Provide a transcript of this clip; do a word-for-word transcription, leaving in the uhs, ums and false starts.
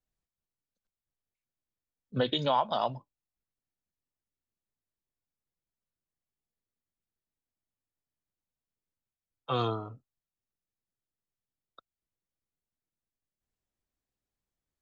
Mấy cái nhóm ở ông. Ờ.